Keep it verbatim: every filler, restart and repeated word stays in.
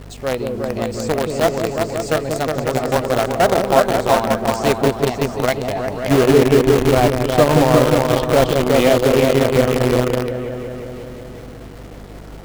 Writing and source estimates is certainly something we're going to work with our federal partners on to see if we can correct that. Yeah, yeah, yeah. Some are discussing the